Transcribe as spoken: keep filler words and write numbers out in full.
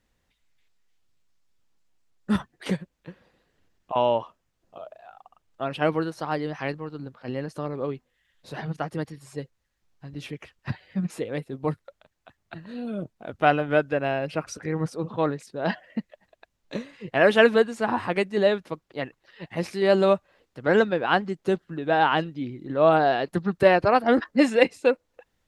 اه. انا مش عارف برضه الصراحه، دي من الحاجات برضه اللي مخليني استغرب قوي. السلحفاه بتاعتي ماتت ازاي؟ ما عنديش فكره. بس هي ماتت برضه. فعلا بجد انا شخص غير مسؤول خالص. ف يعني انا مش عارف بجد الصراحه الحاجات دي اللي هي بتفك... يعني احس ليها اللي هو، طب انا لما يبقى عندي الطفل بقى، عندي اللي هو الطفل بتاعي، يا ترى اتعامل معاه ازاي؟